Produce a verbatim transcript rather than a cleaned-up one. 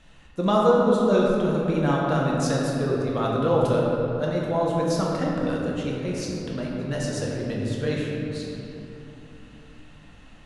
The mother was loath to have been outdone in sensibility by the daughter, and it was with some temper that she hastened to make the necessary ministrations.